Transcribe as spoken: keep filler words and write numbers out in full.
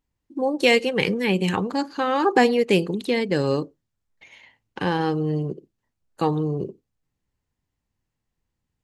Muốn chơi cái mảng này thì không có khó, bao nhiêu tiền cũng chơi được. Ờ, còn